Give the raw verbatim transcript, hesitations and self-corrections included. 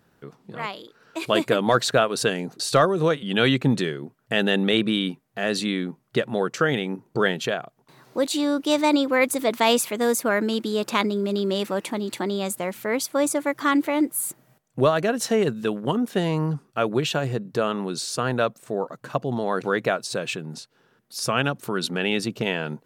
You know? Right. Like uh, Mark Scott was saying, start with what you know you can do, and then maybe as you get more training, branch out. Would you give any words of advice for those who are maybe attending Mini-Mavo twenty twenty as their first voiceover conference? Well, I got to tell you, the one thing I wish I had done was signed up for a couple more breakout sessions. Sign up for as many as you can.